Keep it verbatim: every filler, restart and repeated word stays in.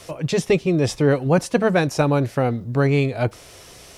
Just thinking this through, what's to prevent someone from bringing a